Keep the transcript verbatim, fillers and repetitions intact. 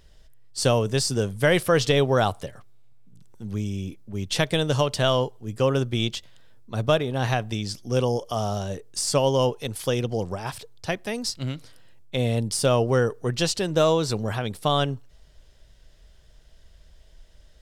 So this is the very first day we're out there. We we check into the hotel. We go to the beach. My buddy and I have these little uh, solo inflatable raft type things. Mm-hmm. And so we're we're just in those and we're having fun.